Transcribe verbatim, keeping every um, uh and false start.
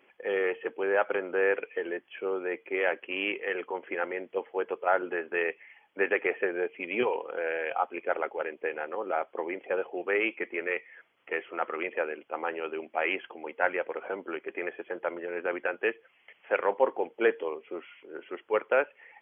eh, se puede aprender el hecho de que aquí el confinamiento fue total desde desde que se decidió eh, aplicar la cuarentena, ¿no? La provincia de Hubei, que tiene que es una provincia del tamaño de un país como Italia, por ejemplo, y que tiene sesenta millones de habitantes, cerró por completo sus sus puertas